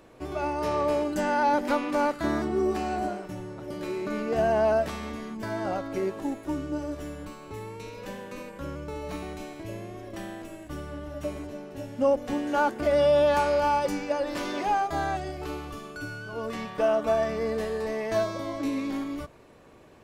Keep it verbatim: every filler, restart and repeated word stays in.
Mau nakama kuwa Akmeya inake kupuna No punake alai alihamai No ikawai lele